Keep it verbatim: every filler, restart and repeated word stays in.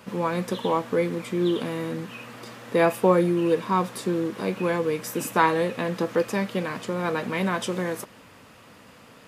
wanting to cooperate with you, and therefore you would have to like wear wigs to style it and to protect your natural hair. Like my natural hair is